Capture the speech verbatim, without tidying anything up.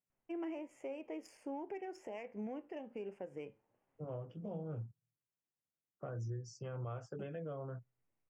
Tem uma receita e super deu certo, muito tranquilo fazer. Ó, que bom, né? Fazer assim a massa é bem legal, né?